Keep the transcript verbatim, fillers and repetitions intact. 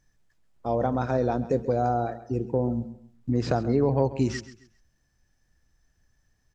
ahora más adelante pueda ir con mis amigos o quizás